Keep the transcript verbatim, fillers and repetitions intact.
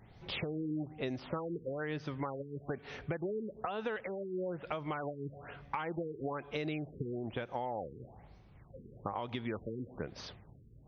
change in some areas of my life, but, but in other areas of my life, I don't want any change at all. I'll give you a for instance.